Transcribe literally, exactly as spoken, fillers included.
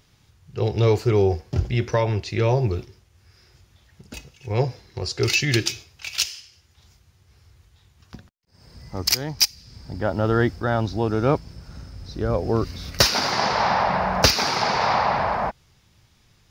Don't know if it'll be a problem to y'all, but well, let's go shoot it. Okay, I got another eight rounds loaded up. See how it works.